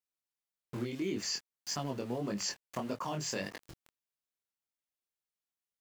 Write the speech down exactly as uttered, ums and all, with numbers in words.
relives some of the moments from the concert.